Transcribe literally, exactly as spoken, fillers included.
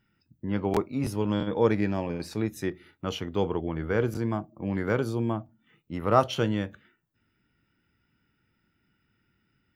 njegovoj izvornoj originalnoj slici našeg dobrog univerzuma, univerzuma i vraćanje